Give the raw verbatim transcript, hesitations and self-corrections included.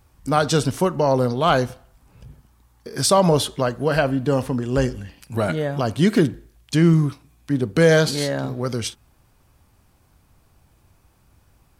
not just in football, in life, it's almost like, what have you done for me lately? Right. Yeah. Like you could do, be the best, yeah. whether it's